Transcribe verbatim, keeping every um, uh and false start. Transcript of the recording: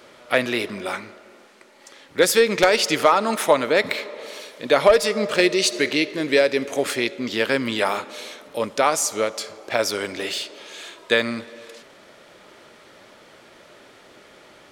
ein Leben lang. Und deswegen gleich die Warnung vorneweg. In der heutigen Predigt begegnen wir dem Propheten Jeremia. Und das wird persönlich. Denn